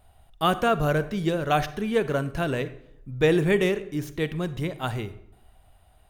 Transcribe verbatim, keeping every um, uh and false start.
आता भारतीय राष्ट्रीय ग्रंथालय बेल्व्हेडेर इस्टेटमध्ये आहे.